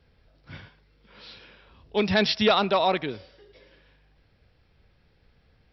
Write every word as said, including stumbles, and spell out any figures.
und Herrn Stier an der Orgel.